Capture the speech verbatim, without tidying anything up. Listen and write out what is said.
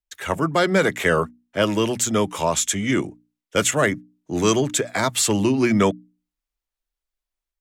It's covered by Medicare at little to no cost to you. That's right, little to absolutely no